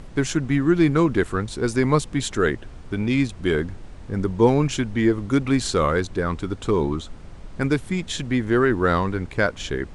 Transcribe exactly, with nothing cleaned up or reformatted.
There should be really no difference, as they must be straight, the knees big, and the bone should be of goodly size down to the toes, and the feet should be very round and cat-shaped.